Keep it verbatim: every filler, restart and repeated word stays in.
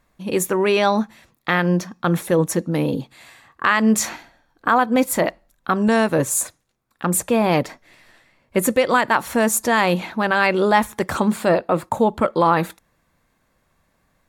is the real and unfiltered me. And I'll admit it, I'm nervous. I'm scared. It's a bit like that first day when I left the comfort of corporate life